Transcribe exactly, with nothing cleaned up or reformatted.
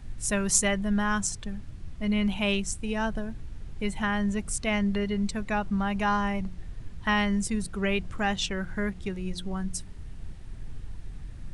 So said the master, and in haste the other, his hands extended and took up my guide, hands whose great pressure Hercules once